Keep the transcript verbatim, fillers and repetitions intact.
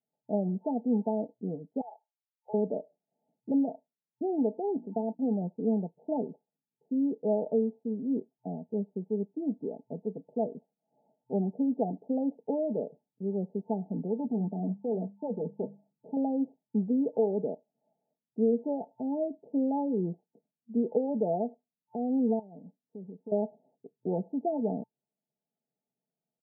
我们下订单也叫 order。 那么用的动词搭配呢是用的 place P L A C E 啊，就是这个地点的这个 place。 我们可以讲 place order， 如果是下很多个订单，或者或者是 place the order。 比如说 I placed the order online， 就是说我是在网